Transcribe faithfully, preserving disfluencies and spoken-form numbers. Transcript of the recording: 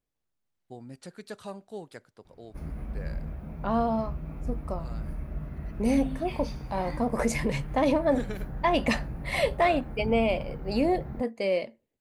こうめちゃくちゃ観光客とか多くって、ああ、そっか。はね、韓国、あ、韓国じゃない、台湾、タイか。タイってね、ゆだって